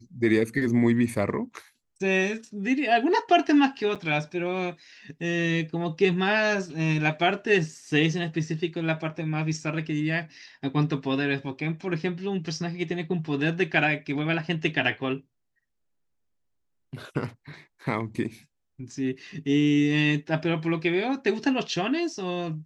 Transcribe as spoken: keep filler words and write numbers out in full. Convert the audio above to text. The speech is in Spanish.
¿Dirías que es muy bizarro? Eh, diría, algunas partes más que otras, pero eh, como que es más, eh, la parte seis en específico es la parte más bizarra que diría a cuanto a poderes, porque hay, por ejemplo, un personaje que tiene un poder de cara que vuelve a la gente caracol. Ah, ok. Sí, y, eh, ta- pero por lo que veo, ¿te gustan los chones o